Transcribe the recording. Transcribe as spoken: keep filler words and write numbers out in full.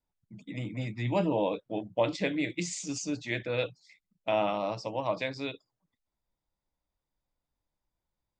你你你你问我，我完全没有一丝丝觉得，啊、什么好像是